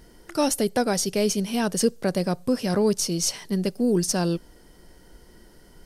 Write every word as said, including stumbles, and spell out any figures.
Ka aastaid tagasi käisin heade sõpradega Põhja-Rootsis nende kuulsal